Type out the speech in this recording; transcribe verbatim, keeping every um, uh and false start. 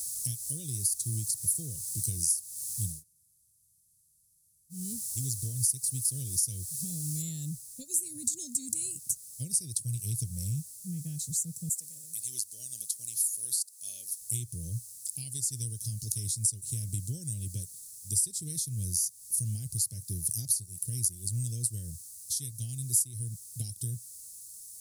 at earliest two weeks before because, you know, hmm? he was born six weeks early, so... Oh, man. What was the original due date? I want to say the twenty-eighth of May. Oh, my gosh, we're so close together. And he was born on the twenty-first of April. Obviously, there were complications, so he had to be born early, but the situation was, from my perspective, absolutely crazy. It was one of those where she had gone in to see her doctor